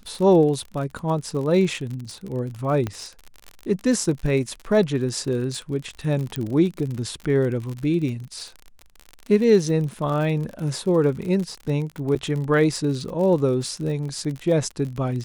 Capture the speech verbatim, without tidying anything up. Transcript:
souls by consolations or advice. It dissipates prejudices which tend to weaken the spirit of obedience. It is, in fine, a sort of instinct which embraces all those things suggested by